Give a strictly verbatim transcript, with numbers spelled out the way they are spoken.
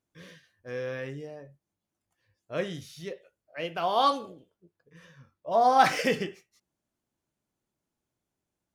เออไอ้เหี้ยเฮ้ยเชี่ยไอ้น้องโอ้ย